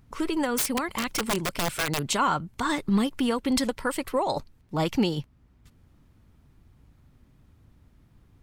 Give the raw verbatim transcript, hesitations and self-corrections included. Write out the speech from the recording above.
including those who aren't actively looking for a new job but might be open to the perfect role, like me.